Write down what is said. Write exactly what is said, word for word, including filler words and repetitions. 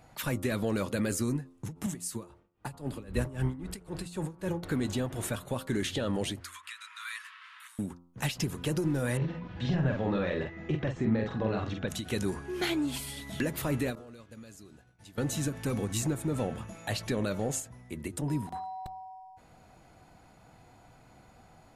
Friday avant l'heure d'Amazon, vous pouvez soit attendre la dernière minute et compter sur vos talents de comédien pour faire croire que le chien a mangé tous vos cadeaux de Noël. Ou acheter vos cadeaux de Noël bien avant Noël et passer maître dans l'art du papier cadeau. Magnifique. Black Friday avant l'heure d'Amazon, du vingt-six octobre au dix-neuf novembre. Achetez en avance et détendez-vous.